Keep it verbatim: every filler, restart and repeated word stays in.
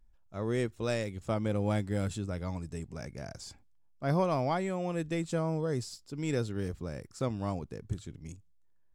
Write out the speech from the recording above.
a red flag if I met a white girl. She was like, I only date black guys. Like, hold on, why you don't want to date your own race? To me, that's a red flag. Something wrong with that picture to me.